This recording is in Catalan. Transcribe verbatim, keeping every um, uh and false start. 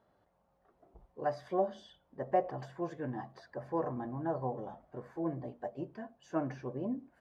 Les flors, de pètals fusionats que formen una gola profunda i petita, són sovint